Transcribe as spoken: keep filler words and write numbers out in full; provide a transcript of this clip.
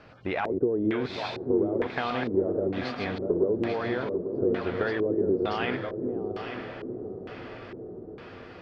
The outdoor use for route accounting, the R W stands for Road Warrior. So it's a very rugged design.